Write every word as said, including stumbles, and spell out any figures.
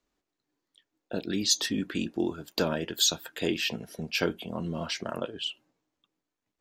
At least two people have died of suffocation from choking on marshmallows.